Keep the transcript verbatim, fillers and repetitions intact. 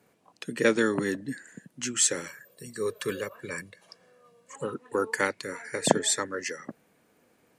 Together with Jusa, they go to Lapland, where Kata has her summer job.